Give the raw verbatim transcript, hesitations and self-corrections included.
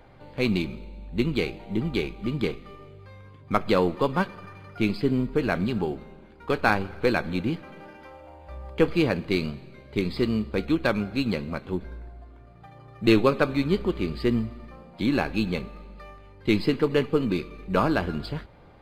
hay niệm đứng dậy, đứng dậy, đứng dậy. Mặc dầu có mắt, thiền sinh phải làm như mù, có tai phải làm như điếc. Trong khi hành thiền, thiền sinh phải chú tâm ghi nhận mà thôi. Điều quan tâm duy nhất của thiền sinh chỉ là ghi nhận. Thiền sinh không nên phân biệt đó là hình sắc,